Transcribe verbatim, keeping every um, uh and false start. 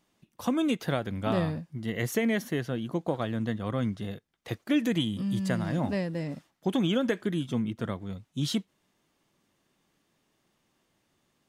커뮤니티라든가 네. 이제 에스엔에스에서 이것과 관련된 여러 이제 댓글들이 음, 있잖아요. 네네. 보통 이런 댓글이 좀 있더라고요. 이십